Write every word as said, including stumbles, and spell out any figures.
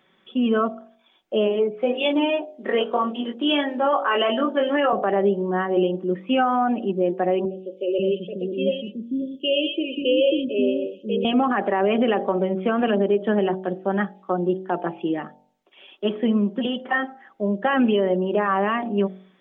Hidoc, eh, se viene reconvirtiendo a la luz del nuevo paradigma de la inclusión y del paradigma social de la discapacidad, que es el que eh, tenemos a través de la Convención de los Derechos de las Personas con Discapacidad. Eso implica un cambio de mirada y un